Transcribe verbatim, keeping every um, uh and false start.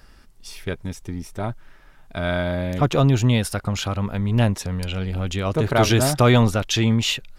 Świetny stylista. Choć on już nie jest taką szarą eminencją, jeżeli chodzi o to tych, prawda, którzy stoją za czyimś,